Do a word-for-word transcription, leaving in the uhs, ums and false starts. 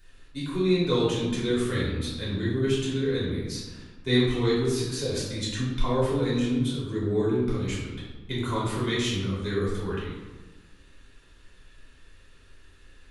Equally indulgent to their friends and rigorous to their enemies, they employed with success these two powerful engines of reward and punishment in confirmation of their authority.